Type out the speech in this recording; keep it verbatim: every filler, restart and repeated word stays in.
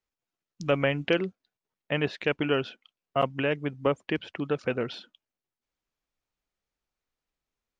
The mantle and scapulars are black with buff tips to the feathers.